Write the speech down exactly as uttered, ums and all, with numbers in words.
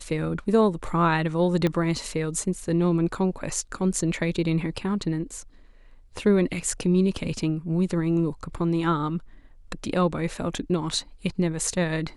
field, with all the pride of all the de Brantefields since the Norman conquest concentrated in her countenance, threw an excommunicating, withering look upon the arm, but the elbow felt it not, it never stirred.